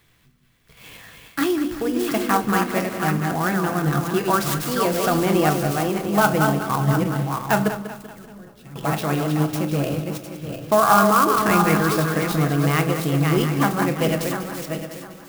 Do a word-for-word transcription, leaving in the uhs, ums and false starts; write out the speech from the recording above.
I am pleased to have my good friend Warren Milanowski, or Ski as so many of the lane lovingly call him, of the joining me today. For our longtime readers of Christian Living magazine, we covered a bit of